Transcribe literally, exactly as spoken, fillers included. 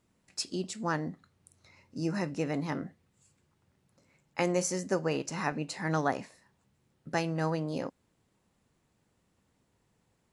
to each one you have given him. And this is the way to have eternal life, by knowing you,